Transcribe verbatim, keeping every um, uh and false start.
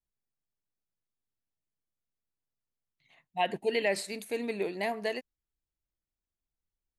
بعد كل العشرين فيلم اللي قلناهم ده لسه؟